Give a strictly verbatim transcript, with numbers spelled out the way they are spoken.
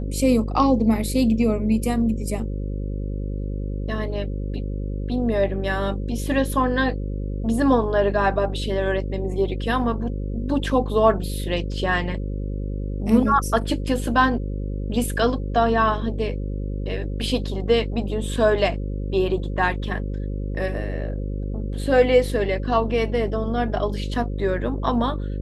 Bir şey yok. Aldım her şeyi, gidiyorum diyeceğim, gideceğim. Yani bi- bilmiyorum ya. Bir süre sonra bizim onları galiba bir şeyler öğretmemiz gerekiyor ama bu bu çok zor bir süreç yani. Buna Evet. açıkçası ben risk alıp da ya hadi e, bir şekilde bir gün söyle bir yere giderken e, söyleye söyleye kavga ede ede onlar da alışacak diyorum ama